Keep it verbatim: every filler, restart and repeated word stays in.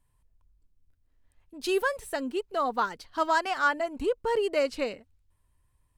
જીવંત સંગીતનો અવાજ હવાને આનંદથી ભરી દે છે.